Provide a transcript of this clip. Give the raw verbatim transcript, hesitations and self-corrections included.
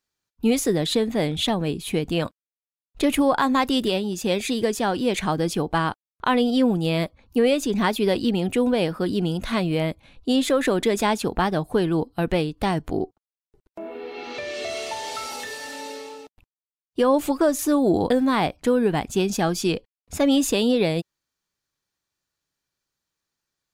女子的身份尚未确定。这处案发地点以前是一个叫夜巢的酒吧。二零一五年，纽约警察局的一名中尉和一名探员因收受这家酒吧的贿赂而被逮捕。由福克斯五 N Y 周日晚间消息，三名嫌疑人